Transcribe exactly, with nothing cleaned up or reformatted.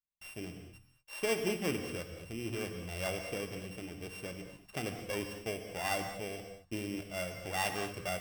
you know, so he's pretty civil. He hears male chauvinism of this subject, kind of boastful, prideful, being uh, braggart about